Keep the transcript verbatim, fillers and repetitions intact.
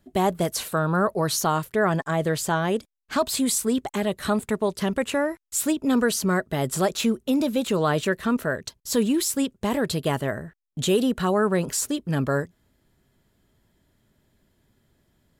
Bed that's firmer or softer on either side? Helps you sleep at a comfortable temperature? Sleep Number Smart Beds let you individualize your comfort, so you sleep better together. J D Power ranks Sleep Number